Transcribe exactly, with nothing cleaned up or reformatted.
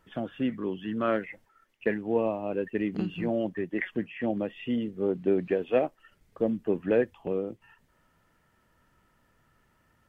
sensible aux images qu'elle voit à la télévision mmh. des destructions massives de Gaza, comme peuvent l'être euh,